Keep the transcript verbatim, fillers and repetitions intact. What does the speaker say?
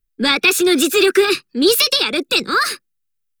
私の実力見せてやるっての？